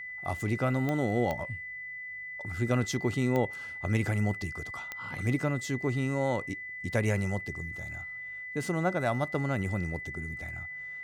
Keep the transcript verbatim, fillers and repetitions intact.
アフリカのものを、うん、アフリカの中古品をアメリカに持っていくとか、はい、アメリカの中古品を イ, イタリアに持っていくみたいな、でその中で余ったものは日本に持ってくるみたいな、